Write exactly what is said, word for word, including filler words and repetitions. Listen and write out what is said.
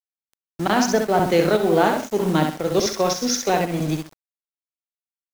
Mas de planta irregular format per dos cossos clarament diferenciats.